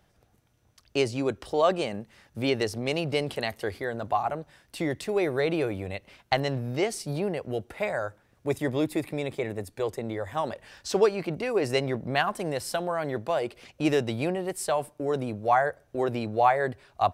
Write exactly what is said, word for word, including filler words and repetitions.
is you would plug in via this mini D I N connector here in the bottom to your two-way radio unit, and then this unit will pair with your Bluetooth communicator that's built into your helmet. So what you could do is then you're mounting this somewhere on your bike, either the unit itself or the wire or the wired uh,